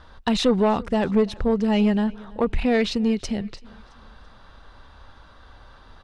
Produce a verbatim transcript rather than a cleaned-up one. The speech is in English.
I shall walk that ridgepole, Diana, or perish in the attempt.